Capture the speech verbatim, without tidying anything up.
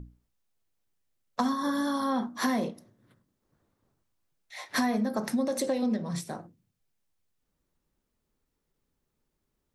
ああ、はい。はい。なんか友達が読んでました。